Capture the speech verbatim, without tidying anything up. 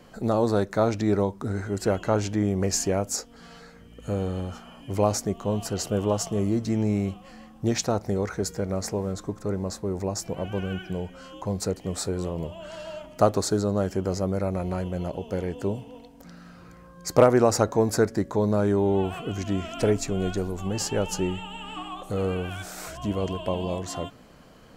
Naozaj každý rok, každý mesiac vlastný koncert. Sme vlastne jediný neštátny orchester na Slovensku, ktorý má svoju vlastnú abonentnú koncertnú sezónu. Táto sezóna je teda zameraná najmä na operetu. Spravidla sa koncerty konajú vždy tretiu nedeľu v mesiaci v divadle Pavla Orsa.